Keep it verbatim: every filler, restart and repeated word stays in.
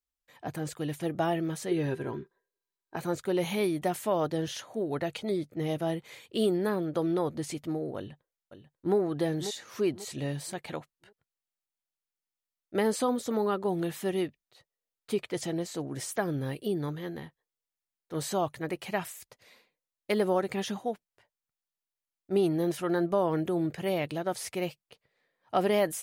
att han skulle förbarma sig över dem, att han skulle hejda faderns hårda knytnävar innan de nådde sitt mål, moderns skyddslösa kropp. Men som så många gånger förut tycktes hennes ord stanna inom henne. De saknade kraft, eller var det kanske hopp? Minnen från en barndom präglad av skräck, av rädsla